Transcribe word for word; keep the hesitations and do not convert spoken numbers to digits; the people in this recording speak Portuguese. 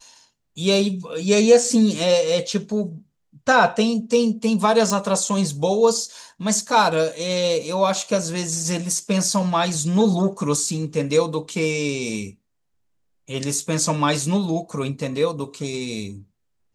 E aí, e aí assim, é, é tipo, tá, tem, tem, tem várias atrações boas, mas, cara, é, eu acho que às vezes eles pensam mais no lucro, assim, entendeu? Do que. Eles pensam mais no lucro, entendeu? Do que.